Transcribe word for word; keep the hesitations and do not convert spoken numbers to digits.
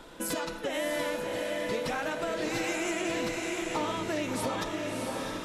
something. You gotta believe all things.